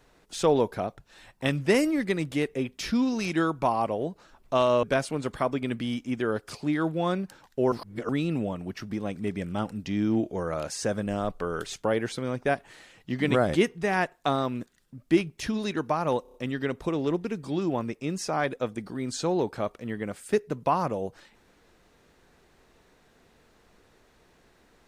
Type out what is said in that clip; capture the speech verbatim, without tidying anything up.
Solo Cup. And then you're going to get a two-liter bottle. Uh, best ones are probably going to be either a clear one or a green one, which would be like maybe a Mountain Dew or a seven up or a Sprite or something like that. You're going right. to get that um, big two-liter bottle, and you're going to put a little bit of glue on the inside of the green Solo Cup, and you're going to fit the bottle